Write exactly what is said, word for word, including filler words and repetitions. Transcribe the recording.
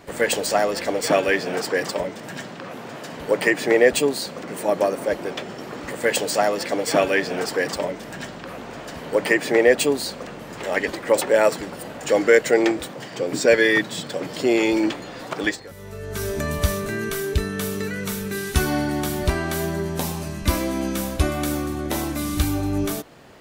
Professional sailors come and sail these in their spare time. What keeps me in Etchells? Amplified by the fact that professional sailors come and sail these in their spare time. What keeps me in Etchells? I get to cross bows with John Bertrand, John Savage, Tom King, the list goes.